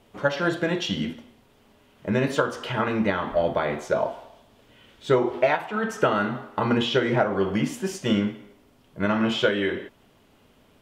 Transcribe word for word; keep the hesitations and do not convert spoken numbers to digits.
pressure has been achieved, and then it starts counting down all by itself. So after it's done, I'm gonna show you how to release the steam, and then I'm gonna show you